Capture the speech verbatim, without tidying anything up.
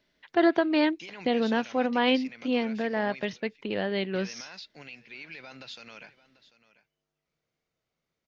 pero también Tiene un de peso alguna forma dramático y entiendo cinematográfico la muy fuerte, perspectiva de y los además una increíble banda sonora.